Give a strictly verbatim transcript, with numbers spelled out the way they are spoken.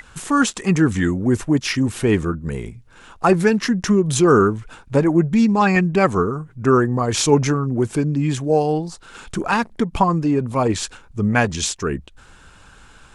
First interview with which you favored me, I ventured to observe that it would be my endeavor, during my sojourn within these walls, to act upon the advice the magistrate